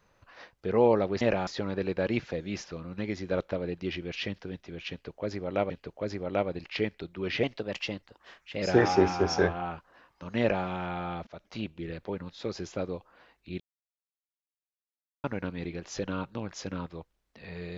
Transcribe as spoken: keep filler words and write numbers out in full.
Però la questione delle tariffe, hai visto, non è che si trattava del dieci per cento, venti per cento, quasi parlava, quasi parlava del cento, duecento per cento, Sì, sì, sì, sì. c'era, non era fattibile. Poi non so se è stato il in America, il Senato, no, il Senato, eh,